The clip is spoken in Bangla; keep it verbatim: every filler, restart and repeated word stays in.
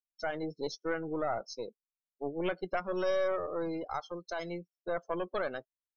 চাইনিজ রেস্টুরেন্ট গুলো আছে ওগুলা কি তাহলে ওই আসল চাইনিজ ফলো করে নাকি?